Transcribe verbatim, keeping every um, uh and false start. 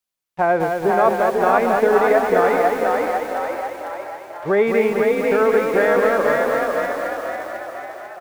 has been up at nine thirty at night, grading Shirley Grammer,